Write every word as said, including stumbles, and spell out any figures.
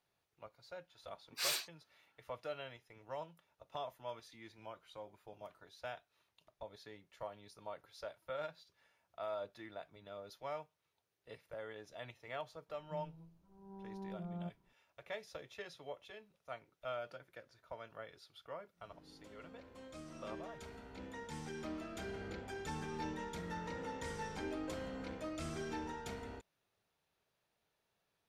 like I said, just ask some questions. If I've done anything wrong, apart from obviously using Microsol before Microset, obviously try and use the Microset first. Uh, do let me know as well. If there is anything else I've done wrong, please do let me know. Okay, so cheers for watching. Thank. Uh, don't forget to comment, rate, and subscribe, and I'll see you in a bit. Bye bye.